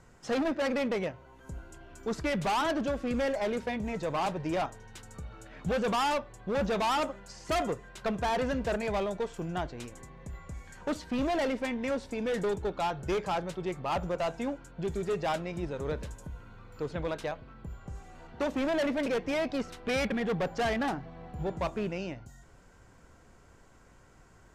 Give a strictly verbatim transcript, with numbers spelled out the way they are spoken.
सही में प्रेग्नेंट है क्या? उसके बाद जो फीमेल एलिफेंट ने जवाब दिया, वो जवाब वो जवाब सब कंपैरिजन करने वालों को सुनना चाहिए। उस फीमेल एलिफेंट ने उस फीमेल डॉग को कहा, देख आज मैं तुझे एक बात बताती हूं जो तुझे जानने की जरूरत है। तो उसने बोला क्या? तो फीमेल एलिफेंट कहती है कि इस पेट में जो बच्चा है ना, वो पपी नहीं है,